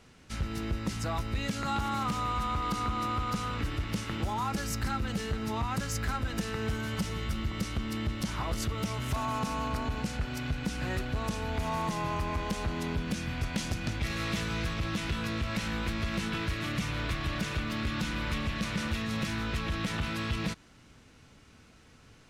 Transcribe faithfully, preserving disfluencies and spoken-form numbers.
Don't be long. Water's coming in, water's coming in. House will fall, paper wall.